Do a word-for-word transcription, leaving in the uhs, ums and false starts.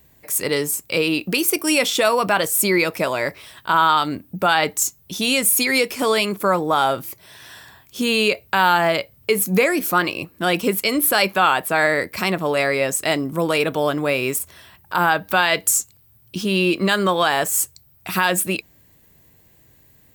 It is a basically a show about a serial killer, um, but he is serial killing for love. He uh, is very funny. Like, his inside thoughts are kind of hilarious and relatable in ways, uh, but he nonetheless has the